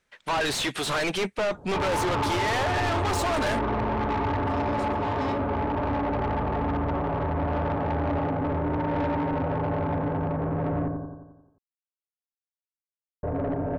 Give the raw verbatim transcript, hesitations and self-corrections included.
vários tipos. Heineken pra, no Brasil aqui é uma só, né?